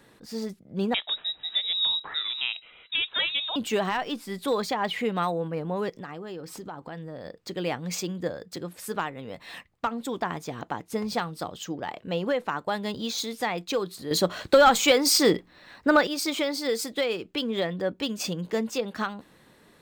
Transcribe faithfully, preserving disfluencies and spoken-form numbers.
就是您的。你觉得还要一直做下去吗？我们有没有哪一位有司法官的这个良心的这个司法人员，帮助大家把真相找出来？每一位法官跟医师在就职的时候都要宣誓，那么医师宣誓是对病人的病情跟健康